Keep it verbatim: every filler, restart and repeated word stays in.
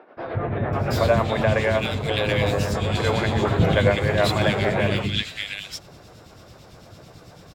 Una parada muy larga, eh, creo una ejecución de la carrera mala en general.